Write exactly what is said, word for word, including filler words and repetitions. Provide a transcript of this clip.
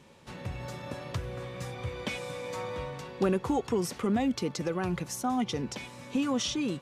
When a corporal's promoted to the rank of sergeant, he or she